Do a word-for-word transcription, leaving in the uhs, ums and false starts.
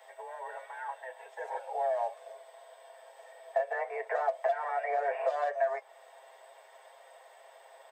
You go over the mountain, it's a different world. And then you drop down on the other side and everything.